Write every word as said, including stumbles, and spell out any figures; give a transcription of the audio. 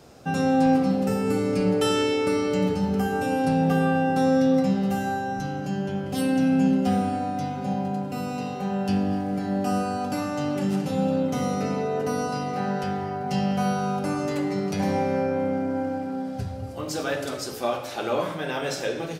Und so weiter und so fort. Hallo, mein Name ist Helmut.